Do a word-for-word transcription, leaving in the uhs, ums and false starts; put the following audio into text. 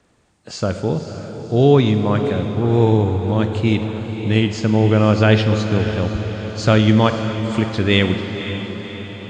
so forth. Or you might go, oh, my kid needs some organisational skill help. So you might flick to there, which